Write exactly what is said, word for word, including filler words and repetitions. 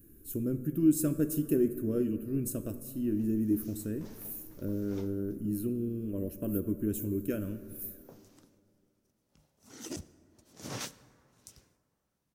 Ils sont même plutôt sympathiques avec toi, ils ont toujours une sympathie vis-à-vis des Français. Euh, ils ont, alors je parle de la population locale, hein.